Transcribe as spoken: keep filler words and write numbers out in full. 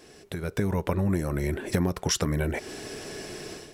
liittyivät Euroopan unioniin ja matkustaminen